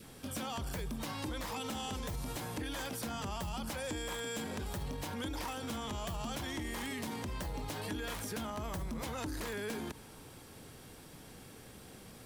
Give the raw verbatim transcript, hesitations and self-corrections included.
تاخذ من حناني كلها تاخذ من حناني كلها تاخذ